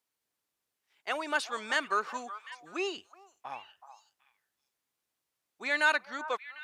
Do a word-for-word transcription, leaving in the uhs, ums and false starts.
And we must remember who we are. We are not a group of